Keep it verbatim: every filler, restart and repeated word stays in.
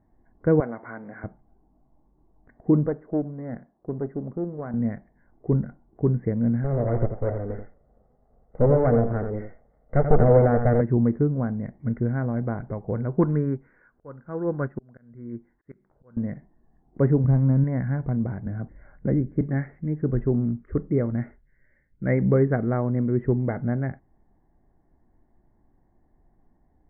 ก็วันละพันนะครับคุณประชุมเนี่ยคุณประชุมครึ่งวันเนี่ยคุณคุณเสียเงินห้าร้อยกับคนเลยเพราะว่าวันละพันเนี่ยถ้าคุณเอาเวลาการประชุมไปครึ่งวันเนี่ยมันคือห้าร้อยบาทต่อคนแล้วคุณมีคนเข้าร่วมประชุมกันทีสิบคนเนี่ยประชุมครั้งนั้นเนี่ย ห้าพัน บาทนะครับแล้วอีกคิดนะนี่คือประชุมชุดเดียวนะในบริษัทเราเนี่ยประชุมแบบนั้นน่ะ